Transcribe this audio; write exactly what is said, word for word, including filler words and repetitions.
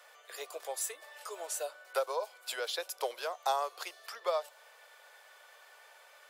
Récompensé? Comment ça? D'abord, tu achètes ton bien à un prix plus bas.